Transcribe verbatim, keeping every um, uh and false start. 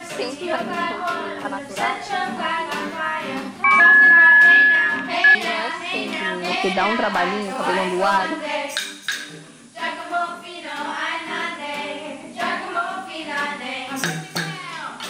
Paintihan din po sa natural. Yes, thank you. Que dá um trabalhinho, cabelo onduado.